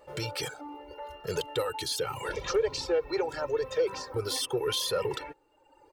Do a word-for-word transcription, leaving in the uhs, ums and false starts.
beacon in the darkest hour. The critics said we don't have what it takes. When the score is settled,